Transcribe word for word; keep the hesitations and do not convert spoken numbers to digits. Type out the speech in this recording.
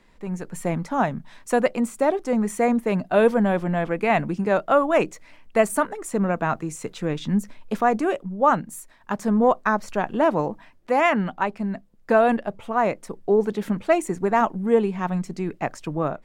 things at the same time. So that instead of doing the same thing over and over and over again, we can go, oh, wait, there's something similar about these situations. If I do it once at a more abstract level, then I can go and apply it to all the different places without really having to do extra work.